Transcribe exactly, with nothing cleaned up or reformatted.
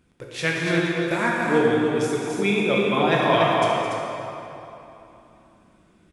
But gentlemen, that woman is the queen of my heart.